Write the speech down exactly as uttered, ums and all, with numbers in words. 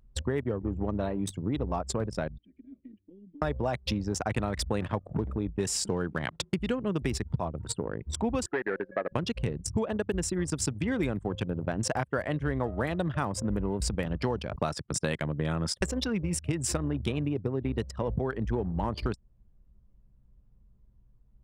Graveyard was one that I used to read a lot, so I decided to check it out. My Black Jesus, I cannot explain how quickly this story ramped. If you don't know the basic plot of the story, School Bus Graveyard is about a bunch of kids who end up in a series of severely unfortunate events after entering a random house in the middle of Savannah, Georgia. Classic mistake, I'm gonna be honest. Essentially, these kids suddenly gain the ability to teleport into a monstrous